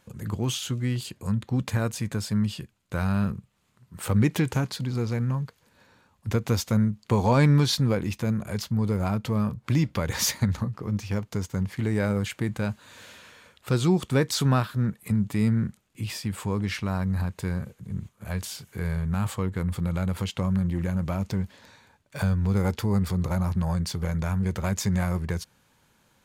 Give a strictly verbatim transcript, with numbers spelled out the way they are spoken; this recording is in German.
großzügig und gutherzig, dass sie mich da vermittelt hat zu dieser Sendung und hat das dann bereuen müssen, weil ich dann als Moderator blieb bei der Sendung. Und ich habe das dann viele Jahre später versucht wettzumachen, indem ich sie vorgeschlagen hatte, als äh, Nachfolgerin von der leider verstorbenen Juliane Bartel, äh, Moderatorin von drei nach neun zu werden. Da haben wir dreizehn Jahre wieder